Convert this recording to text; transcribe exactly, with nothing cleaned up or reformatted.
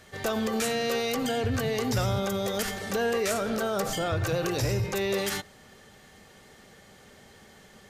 तमने नरने नाथ दयाना सागर है ते।